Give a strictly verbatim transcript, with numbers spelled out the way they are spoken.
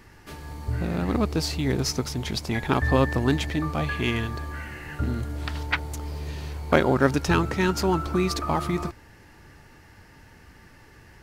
Uh, what about this here? This looks interesting. I cannot pull out the linchpin by hand. Hmm. By order of the town council, I'm pleased to offer you the